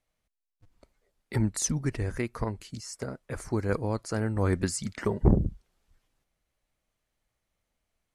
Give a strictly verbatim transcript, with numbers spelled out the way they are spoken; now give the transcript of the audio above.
Im Zuge der Reconquista erfuhr der Ort seine Neubesiedlung.